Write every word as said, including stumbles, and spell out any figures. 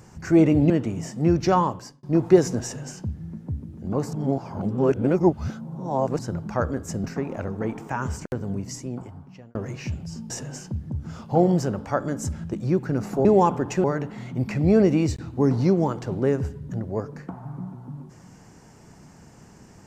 creating communities, new jobs, new businesses. And most of us in apartments and tree at a rate faster than we've seen in generations. Homes and apartments that you can afford, new opportunity in communities where you want to live and work.